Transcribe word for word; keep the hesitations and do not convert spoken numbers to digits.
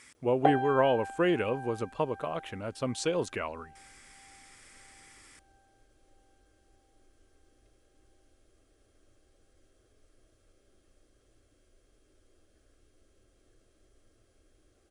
What we were all afraid of was a public auction at some sales gallery.